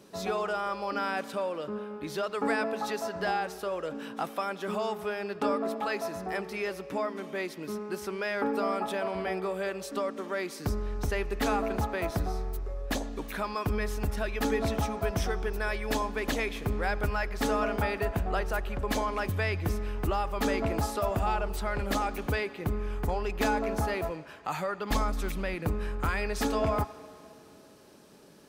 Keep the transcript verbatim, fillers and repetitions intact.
She older, I'm on Ayatollah. These other rappers just a diet soda. I find Jehovah in the darkest places, empty as apartment basements. This a marathon, gentlemen, go ahead and start the races. Save the coffin spaces. You'll come up missing, tell your bitch that you been tripping, now you on vacation. Rapping like it's automated, lights I keep them on like Vegas. Lava making, so hot I'm turning hog to bacon. Only God can save him, I heard the monsters made him. I ain't a star.